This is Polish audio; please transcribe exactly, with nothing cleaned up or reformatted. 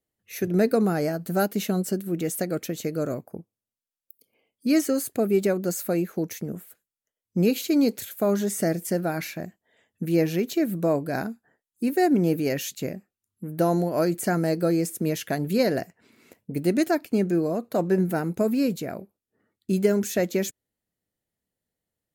siódmego maja dwa tysiące dwudziestego trzeciego roku. Jezus powiedział do swoich uczniów: niech się nie trwoży serce wasze. Wierzycie w Boga i we mnie wierzcie. W domu Ojca mego jest mieszkań wiele. Gdyby tak nie było, to bym wam powiedział. Idę przecież